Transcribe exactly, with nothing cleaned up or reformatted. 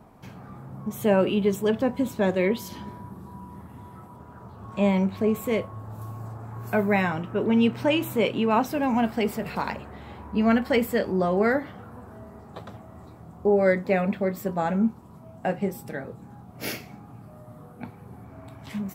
So you just lift up his feathers and place it around. But when you place it, you also don't want to place it high. You want to place it lower or down towards the bottom of his throat.